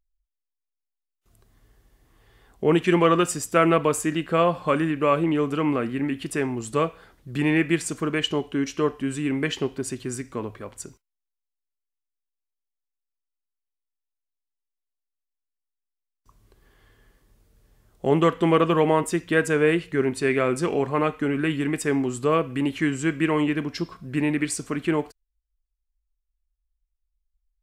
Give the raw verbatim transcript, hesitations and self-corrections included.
on iki numaralı Cisterna Basilica Halil İbrahim Yıldırım'la yirmi iki Temmuz'da binini bir sıfır beş nokta üç dört, yüzü yirmi beş nokta sekizlik galop yaptı. on dört numaralı Romantic Getaway görüntüye geldi. Orhan Akgönül'le yirmi Temmuz'da bin iki yüzü bir on yedi buçuk, binini bir sıfır iki nokta